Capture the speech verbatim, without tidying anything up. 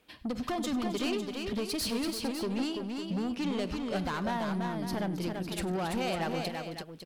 근데 북한 주민들이 도대체 제육볶음이 뭐길래 남한 사람들이 그렇게 좋아해? 라고